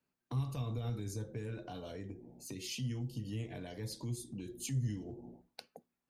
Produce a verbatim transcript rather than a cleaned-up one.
Entendant des appels à l'aide, c'est Chiyo qui vient à la rescousse de Tsuruo.